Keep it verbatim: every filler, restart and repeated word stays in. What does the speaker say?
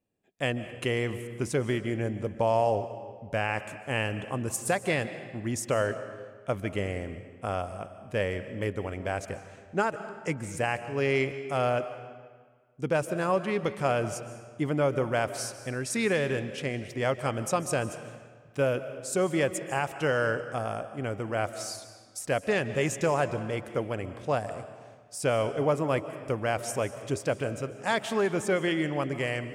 and gave the Soviet Union the ball back. And on the second restart of the game, uh, they made the winning basket. Not exactly uh, the best analogy, because even though the refs interceded and changed the outcome in some sense, the Soviets, after uh, you know the refs stepped in, they still had to make the winning play. So it wasn't like the refs like just stepped in and said, actually, the Soviet Union won the game.